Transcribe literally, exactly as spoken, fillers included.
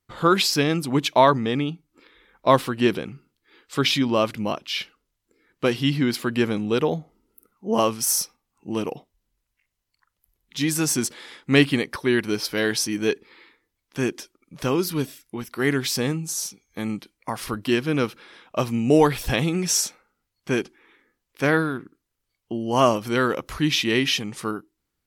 her sins, which are many, are forgiven, for she loved much. But he who is forgiven little loves little. Jesus is making it clear to this Pharisee that that those with, with greater sins and are forgiven of, of more things, that their love, their appreciation for